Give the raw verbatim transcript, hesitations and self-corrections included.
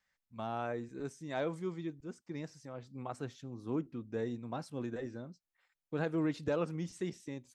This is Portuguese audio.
Mas, assim, aí eu vi o vídeo das crianças, assim, eu acho que no máximo elas tinham uns oito, dez, no máximo ali dez anos. Quando eu vi o rate delas, mil e seiscentos.